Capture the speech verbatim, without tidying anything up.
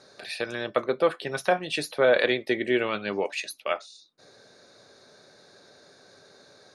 Профессиональная подготовка и наставничество реинтегрированы в общество.